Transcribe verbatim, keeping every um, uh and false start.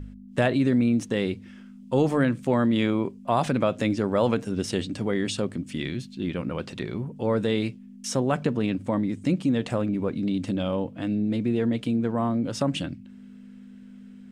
That either means they over-inform you often about things irrelevant to the decision to where you're so confused you don't know what to do, or they selectively inform you thinking they're telling you what you need to know, and maybe they're making the wrong assumption.